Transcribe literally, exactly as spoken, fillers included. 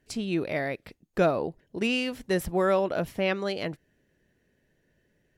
to you, Eric. Go. Leave this world of family and